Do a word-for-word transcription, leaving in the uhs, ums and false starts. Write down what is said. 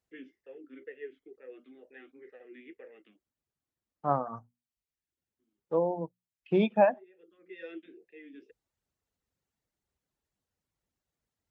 भेजता हूँ, घर पे ही उसको करवाता हूँ, अपने आँखों के सामने ही पढ़वाता हूँ। हाँ, तो ठीक है। ये बताओ कि यार कि जैसे